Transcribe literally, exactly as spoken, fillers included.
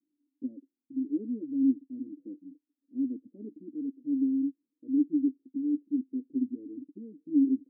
But the order of them is unimportant. I have a ton of people that come in, and they can get spiritually fit pretty good. And spiritually is